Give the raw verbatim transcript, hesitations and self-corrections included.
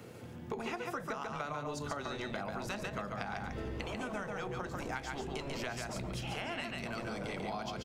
But we haven't forgotten about all those cards in your Battle for Zendikar pack, and even though there are no cards of the actual ingest mechanic in Other Gatewatch,